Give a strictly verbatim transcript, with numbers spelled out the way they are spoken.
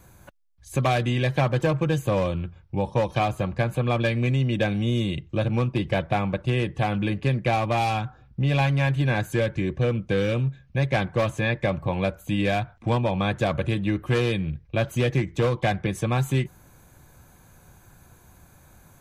สบายดีและข้าพเจ้าพุทธสอนหัวข้อข่าวสำคัญสำหรับแรงมื้อนี้มีดังนี้รัฐมนตรีการต่างประเทศท่านบลิงเคนกล่าวว่ามีรายงานที่น่าเชื่อถือเพิ่มเติมในการก่ออาชญากรรมของรัสเซียพวงออกมาจากประเทศยูเครนรัสเซียถูกโจมตีการเป็นสมาชิก